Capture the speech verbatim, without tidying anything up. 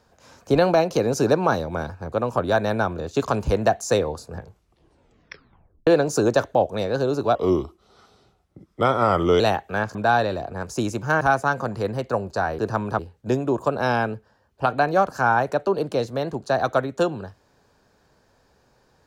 ทีนั่งแบงค์เขียนหนังสือเล่มใหม่ออกมาก็ต้องขออนุญาตแนะนำเลยชื่อ Content That Sells นะชื่อหนังสือจากปกเนี่ยก็คือรู้สึกว่าเออน่าอ่านเลยแหละนะทำได้เลยแหละนะครับสี่สิบห้าท่าสร้างคอนเทนต์ให้ตรงใจคือทำทำดึงดูดคนอ่านผลักดันยอดขายกระตุ้น engagement ถูกใจอัลกอริทึมนะ